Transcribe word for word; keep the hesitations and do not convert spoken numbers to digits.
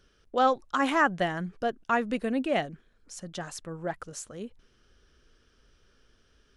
"Well, I had then, but I've begun again," said Jasper recklessly.